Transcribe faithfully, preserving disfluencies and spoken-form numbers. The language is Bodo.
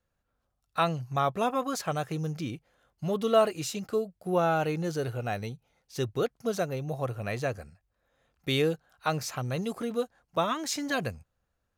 आं माब्लाबाबो सानाखैमोन दि मडुलार इसिंखौ गुवारै नोजोर होनानै जोबोद मोजाङै महर होनाय जागोन। बेयो आं सान्नायनिख्रुइबो बांसिन जादों!